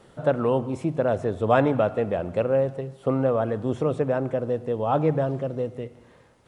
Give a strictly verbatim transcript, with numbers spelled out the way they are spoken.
ज़्यादातर लोग इसी तरह से ज़ुबानी बातें बयान कर रहे थे, सुनने वाले दूसरों से बयान कर देते, वो आगे बयान कर देते,